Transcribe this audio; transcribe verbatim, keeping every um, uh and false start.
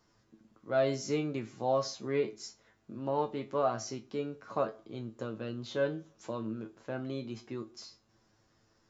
rising divorce rates, more people are seeking court intervention for family disputes.